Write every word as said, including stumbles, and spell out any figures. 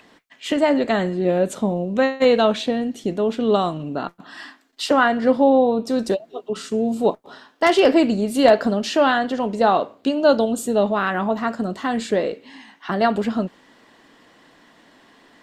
吃下去感觉从胃到身体都是冷的，吃完之后就觉得很不舒服。但是也可以理解，可能吃完这种比较冰的东西的话，然后它可能碳水含量不是很